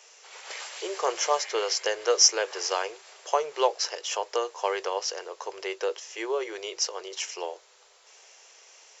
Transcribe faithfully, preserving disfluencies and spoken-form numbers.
In contrast to the standard slab design, point blocks had shorter corridors and accommodated fewer units on each floor.